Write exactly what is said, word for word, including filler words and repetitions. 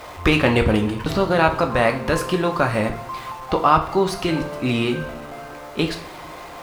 पे करने पड़ेंगे। दोस्तों अगर आपका बैग दस किलो का है तो आपको उसके लिए एक